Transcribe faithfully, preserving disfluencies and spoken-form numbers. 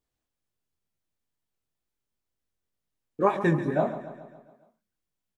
رحت انت ها؟